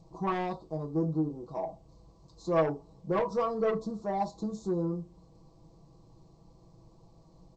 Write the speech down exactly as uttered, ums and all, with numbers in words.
crack, and a good breathing call. So don't try and go too fast too soon.